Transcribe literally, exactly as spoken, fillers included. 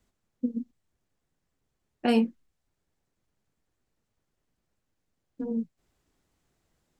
مم. ايوه. مم.